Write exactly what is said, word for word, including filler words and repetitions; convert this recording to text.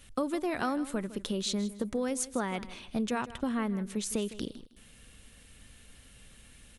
Over their own fortifications, the boys fled and dropped behind them for safety.